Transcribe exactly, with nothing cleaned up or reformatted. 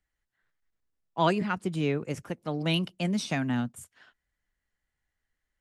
All you have to do is click the link in the show notes.